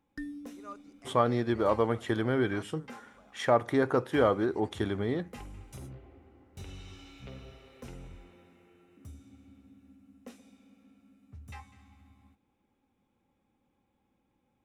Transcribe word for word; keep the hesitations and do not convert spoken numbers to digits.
saniyede bir adama kelime veriyorsun. Şarkıya katıyor abi o kelimeyi.